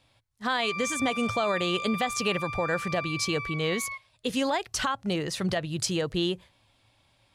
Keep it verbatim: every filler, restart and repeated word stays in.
Hi, this is Megan Cloherty, investigative reporter for W T O P News. If you like top news from W T O P,